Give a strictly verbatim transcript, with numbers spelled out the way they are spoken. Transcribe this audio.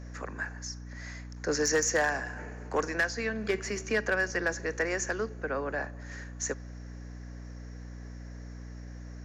formadas. Entonces esa coordinación ya existía a través de la Secretaría de Salud, pero ahora se